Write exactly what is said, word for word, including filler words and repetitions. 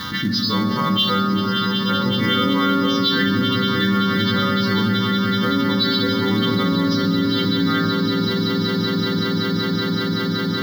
die zusammen veranstalten. Dann gucken wir dann mal, was sich ergibt. Interaktion, ob sich das lohnt oder nicht.